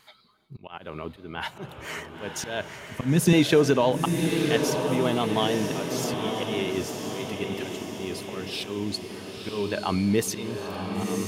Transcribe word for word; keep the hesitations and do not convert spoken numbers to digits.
Well, I don't know, do the math. But uh, if I'm missing any shows at all, at W N online dot C A is the way to get in touch with me as far as shows go that I'm missing. Um,